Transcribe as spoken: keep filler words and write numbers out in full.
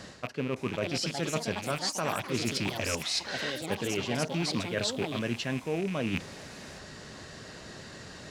Počátkem roku dva tisíce dvacet dva stala akvizicí Eros. Petr je ženatý s maďarskou Američankou, mají